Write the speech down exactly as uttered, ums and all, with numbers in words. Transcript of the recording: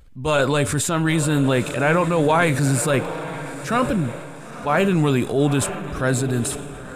But like for some reason, like, and I don't know why, because it's like Trump and Biden were the oldest presidents